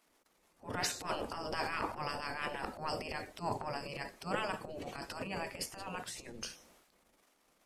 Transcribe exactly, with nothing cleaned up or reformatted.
Correspon al degà o la degana o al director o la directora la convocatòria d'aquestes eleccions.